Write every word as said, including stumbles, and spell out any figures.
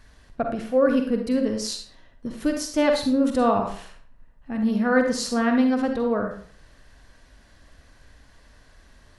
But before he could do this, the footsteps moved off, and he heard the slamming of a door.